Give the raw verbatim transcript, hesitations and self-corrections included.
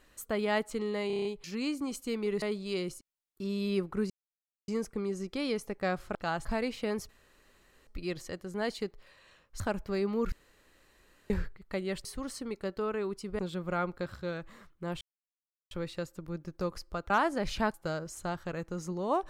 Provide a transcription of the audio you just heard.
самостоятельной жизни с теми ресурсами, которые есть. И в грузинском языке есть такая фраза «харишенс пирс». Это значит «схар твоему», конечно, ресурсами, которые у тебя же в рамках нашего сейчас-то будет детокс-потаза. Сейчас-то сахар — это зло,